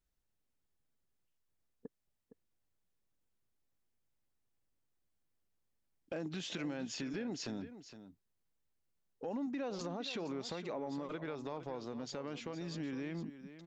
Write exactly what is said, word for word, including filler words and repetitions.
Endüstri mühendisliği değil mi senin? Onun biraz daha şey oluyor sanki, alanları biraz daha fazla. Mesela ben şu an İzmir'deyim.